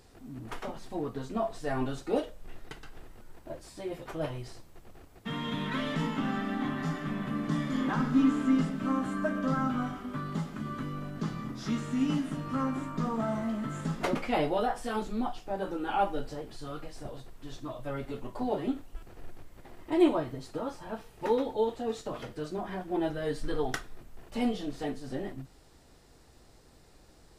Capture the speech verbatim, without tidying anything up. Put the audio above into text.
Fast forward does not sound as good. Let's see if it plays. Now he sees past the glamour, she sees past the lights. Okay, well that sounds much better than the other tape, so I guess that was just not a very good recording. Anyway, this does have full auto stop. It does not have one of those little tension sensors in it.